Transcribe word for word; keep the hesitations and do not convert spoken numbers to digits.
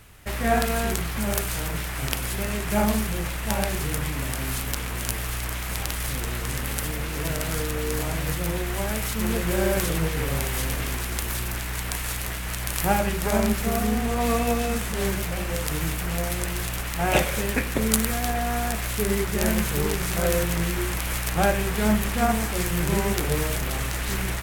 Having come to us with everything, happy to ask again to pray, having come to